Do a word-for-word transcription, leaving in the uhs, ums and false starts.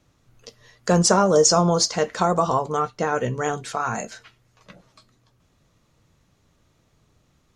Gonzalez almost had Carbajal knocked out in round five.